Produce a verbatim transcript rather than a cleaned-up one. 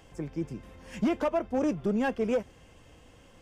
की थी। यह खबर पूरी दुनिया के लिए